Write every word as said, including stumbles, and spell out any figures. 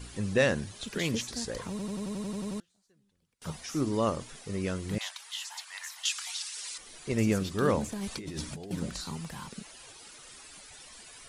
And then, strange to say, of true love in a young man. In a young girl, it is boldness.